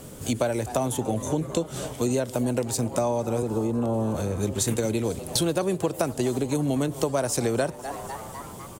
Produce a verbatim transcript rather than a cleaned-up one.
y para el Estado en su conjunto, hoy día también representado a través del gobierno eh, del presidente Gabriel Boric. Es una etapa importante, yo creo que es un momento para celebrar